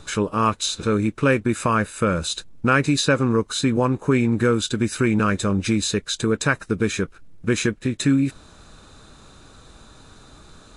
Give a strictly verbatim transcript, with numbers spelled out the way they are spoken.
martial arts. So he played b five first, knight e seven, rook c one, queen goes to b three, knight on g six to attack the bishop, bishop d two, e